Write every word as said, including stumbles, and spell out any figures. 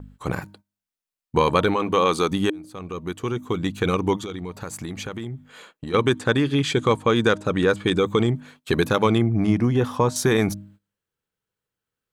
کند. باورمان به آزادی انسان را به طور کلی کنار بگذاریم و تسلیم شویم یا به طریقی شکاف‌هایی در طبیعت پیدا کنیم که بتوانیم نیروی خاص انسان